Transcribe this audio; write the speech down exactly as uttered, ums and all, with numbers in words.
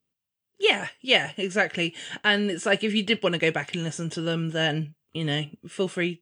Yeah, yeah, exactly. And it's like, if you did want to go back and listen to them, then, you know, feel free